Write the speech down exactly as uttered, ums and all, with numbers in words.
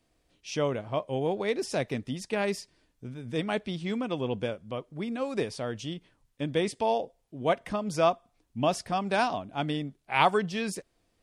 Shota. Oh, well, wait a second. These guys, they might be human a little bit, but we know this, R G. In baseball, what comes up must come down. I mean, averages